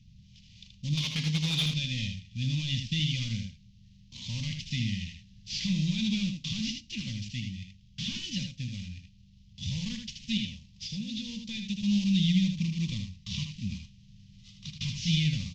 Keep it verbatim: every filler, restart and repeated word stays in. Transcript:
お腹ペコペコな状態で目の前にステーキがある。これはきついね。しかもお前の場合もかじってるからね、ステーキね。かんじゃってるからね。これはきついよ。その状態とこの俺の指のプルプル感、勝つな。勝ちゲーだわ。